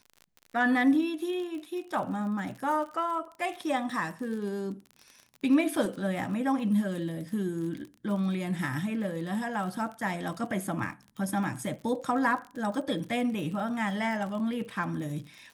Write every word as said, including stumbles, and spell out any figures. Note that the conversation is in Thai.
ตอนนั้นที่ที่ที่จบมาใหม่ก็ก็ใกล้เคียงค่ะคือปิงไม่ฝึกเลยอ่ะไม่ต้องอินเทอร์เลยคือโรงเรียนหาให้เลยแล้วถ้าเราชอบใจเราก็ไปสมัครพอสมัครเสร็จปุ๊บเขารับเราก็ตื่นเต้นดิเพราะว่างานแรกเราก็ต้องรีบทำเลย